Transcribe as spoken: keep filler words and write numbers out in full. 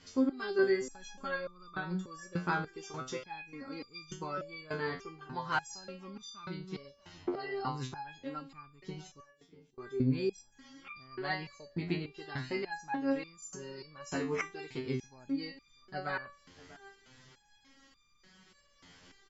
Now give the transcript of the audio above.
خود مدارس خواهش می‌کنم یه مقدار برامون توضیح بفرمایید که شما چه کردین، آیا اجباریه یا نه؟ چون ما هر سال این رو می‌شنویم که آموزش پرورش اعلام کرده که هیچ پروژه اجباری نیست، ولی خب می‌بینیم که در خیلی از مدارس این مسئله وجود داره که اجباریه و